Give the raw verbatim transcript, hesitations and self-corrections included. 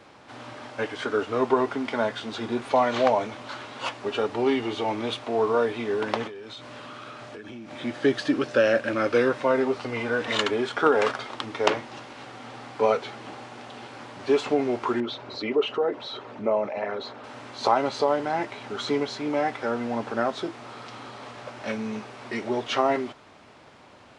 making sure there's no broken connections. He did find one, which I believe is on this board right here, and it is. And he, he fixed it with that, and I verified it with the meter, and it is correct, okay? But this one will produce zebra stripes, known as CymaCymac, or CymaCymac, however you want to pronounce it. And it will chime